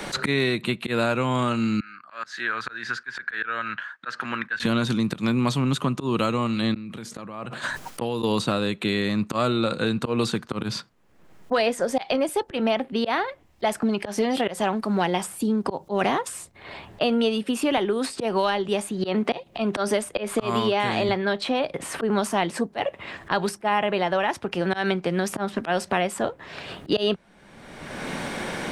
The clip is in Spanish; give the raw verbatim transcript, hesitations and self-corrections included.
que, que quedaron así, o sea, dices que se cayeron las comunicaciones, el internet, más o menos cuánto duraron en restaurar todo, o sea, de que en toda la, en todos los sectores. Pues, o sea, en ese primer día las comunicaciones regresaron como a las cinco horas. En mi edificio la luz llegó al día siguiente, entonces ese oh, día okay. en la noche fuimos al súper a buscar veladoras porque nuevamente no estábamos preparados para eso y ahí